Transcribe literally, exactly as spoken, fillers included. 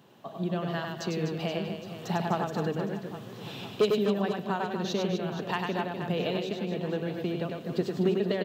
you don't have to pay to have products delivered. If you don't like the product or the shade, you don't have to pack it up and pay any shipping or delivery fee. Don't just leave it there.